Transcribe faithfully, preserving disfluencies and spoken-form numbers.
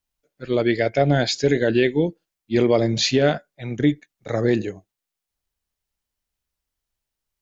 Per la vigatana Ester Gallego i el valencià Enric Rabello.